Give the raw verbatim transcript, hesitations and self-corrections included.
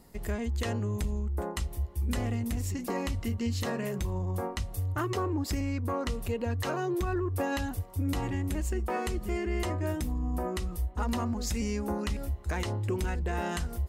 Kai chanut mere nesi jai tidi sharengo ama musi boru keda kangwaluta mere nesi jai teregango ama musi uri kai tungada